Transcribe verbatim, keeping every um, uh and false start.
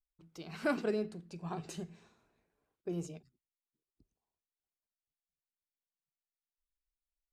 Tutti, praticamente tutti quanti. Quindi sì.